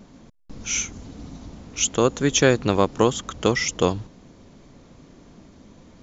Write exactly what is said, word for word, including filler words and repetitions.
что отвечает на вопрос кто что